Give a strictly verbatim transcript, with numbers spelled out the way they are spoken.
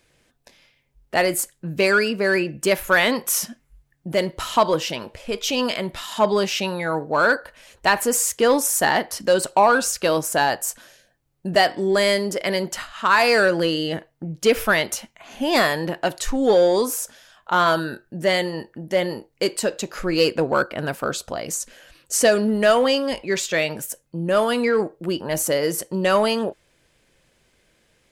That is very, very different than publishing. Pitching and publishing your work, that's a skill set. Those are skill sets that lend an entirely different hand of tools um, than, than it took to create the work in the first place. So knowing your strengths, knowing your weaknesses, knowing